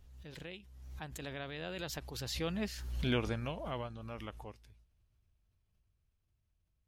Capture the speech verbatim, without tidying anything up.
El rey, ante la gravedad de las acusaciones, le ordenó abandonar la corte.